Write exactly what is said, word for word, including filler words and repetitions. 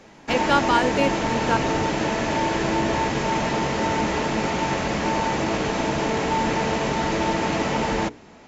एका बालदेत दितात.